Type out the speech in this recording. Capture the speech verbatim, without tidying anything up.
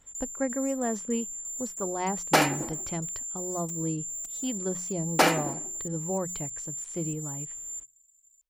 But Gregory Leslie was the last man to tempt a lovely, heedless young girl to the vortex of city life.